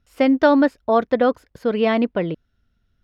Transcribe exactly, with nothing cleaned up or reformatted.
Saint Thomas orthodox സുറിയാനി പള്ളി.